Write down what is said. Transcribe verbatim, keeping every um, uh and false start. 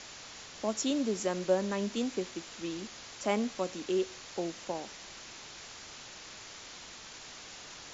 fourteen December nineteen fifty-three, ten forty-eight oh four.